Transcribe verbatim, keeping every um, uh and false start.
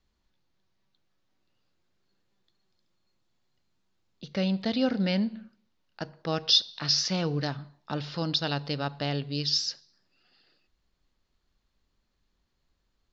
I que interiorment et pots asseure al fons de la teva pelvis.